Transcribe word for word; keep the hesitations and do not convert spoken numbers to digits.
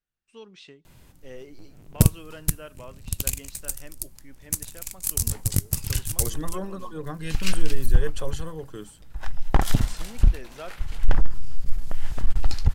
zor bir şey. Ee, bazı öğrenciler, bazı kişiler, gençler hem okuyup hem de şey yapmak zorunda kalıyor. Çalışmak, Çalışmak zorunda kalıyor kanka. Hepimiz öyleyiz ya. Hep çalışarak okuyoruz. Kesinlikle. Zaten